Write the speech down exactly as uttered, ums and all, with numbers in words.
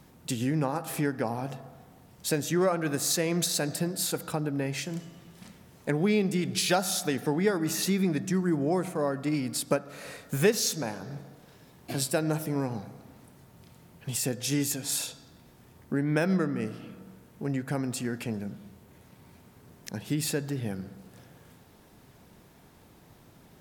Do you not fear God, since you are under the same sentence of condemnation? And we indeed justly, for we are receiving the due reward for our deeds. But this man has done nothing wrong. And he said, Jesus, remember me when you come into your kingdom. And he said to him,